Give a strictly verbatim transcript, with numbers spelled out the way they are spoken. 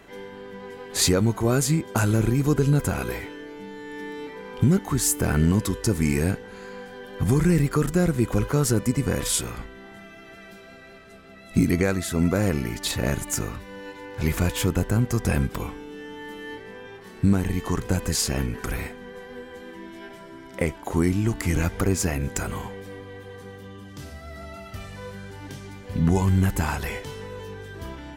Siamo quasi all'arrivo del Natale. Ma quest'anno, tuttavia, vorrei ricordarvi qualcosa di diverso. I regali sono belli, certo, li faccio da tanto tempo. Ma ricordate sempre, è quello che rappresentano. Buon Natale!